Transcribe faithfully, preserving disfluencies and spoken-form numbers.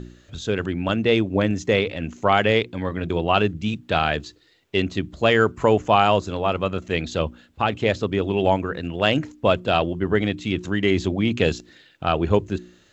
episode every Monday, Wednesday, and Friday, and we're going to do a lot of deep dives into player profiles and a lot of other things. So podcast will be a little longer in length, but uh, we'll be bringing it to you three days a week as uh, we hope this